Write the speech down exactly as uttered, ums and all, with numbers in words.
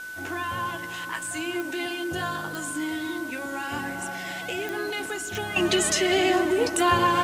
Pride, I see a billion dollars in your eyes. Even if we're strangers till we die.